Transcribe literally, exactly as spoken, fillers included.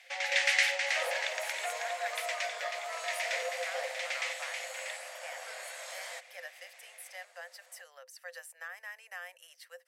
Get a fifteen stem bunch of tulips for just nine ninety-nine each with